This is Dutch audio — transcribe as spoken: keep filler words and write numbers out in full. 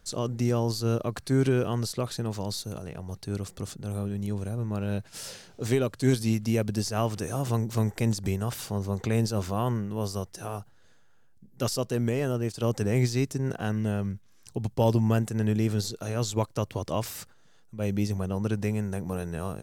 die als uh, acteur uh, aan de slag zijn, of als uh, allez, amateur of prof, daar gaan we het niet over hebben, maar uh, veel acteurs die, die hebben dezelfde, ja, van, van kindsbeen af, van, van kleins af aan was dat, ja, dat zat in mij en dat heeft er altijd in gezeten. En um, op bepaalde momenten in je leven ah, ja, zwakt dat wat af. Dan ben je bezig met andere dingen, denk maar, en, ja,